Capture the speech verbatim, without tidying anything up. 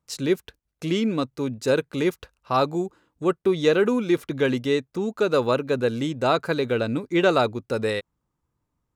Clutch lift, clean ಮತ್ತು jerk lift ಹಾಗೂ ಒಟ್ಟು ಎರಡೂ ಲಿಫ್ಟ್ ಗಳಿಗೆ ತೂಕದ ವರ್ಗದಲ್ಲಿ ದಾಖಲೆಗಳನ್ನು ಇಡಲಾಗುತ್ತದೆ.